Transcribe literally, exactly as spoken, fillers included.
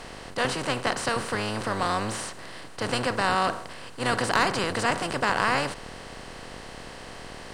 Don't you think that's so freeing for moms to think about, you know, because I do, because I think about, I've